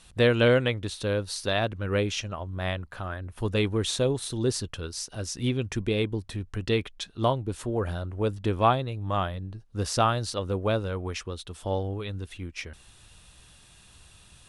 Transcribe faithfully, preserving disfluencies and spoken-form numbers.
Their learning deserves the admiration of mankind, for they were so solicitous as even to be able to predict long beforehand with divining mind the signs of the weather which was to follow in the future.